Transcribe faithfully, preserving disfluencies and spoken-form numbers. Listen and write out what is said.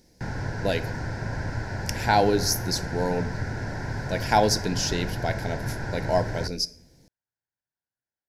like, how is this world, like, how has it been shaped by kind of, like, our presence